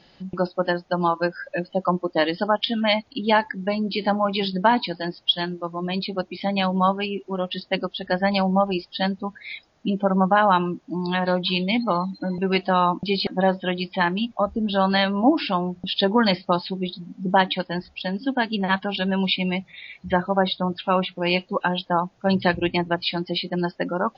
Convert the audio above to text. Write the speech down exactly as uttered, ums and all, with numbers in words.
gospodarstw domowych w te komputery. Zobaczymy, jak będzie ta młodzież dbać o ten sprzęt, bo w momencie podpisania umowy i uroczystego przekazania umowy i sprzętu informowałam rodziny, bo były to dzieci wraz z rodzicami, o tym, że one muszą w szczególny sposób dbać o ten sprzęt z uwagi na to, że my musimy zachować tą trwałość projektu aż do końca grudnia dwa tysiące siedemnastego roku.